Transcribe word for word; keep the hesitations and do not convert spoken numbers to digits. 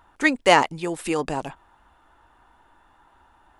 Drink that and you'll feel better.